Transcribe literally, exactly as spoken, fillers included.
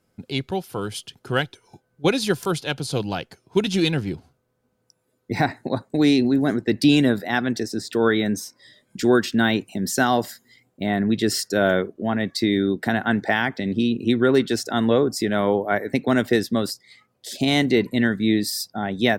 April first, correct? What is your first episode like? Who did you interview? Yeah, well, we, we went with the Dean of Adventist Historians, George Knight himself, and we just uh, wanted to kind of unpack, and he he really just unloads. You know, I think one of his most candid interviews uh, yet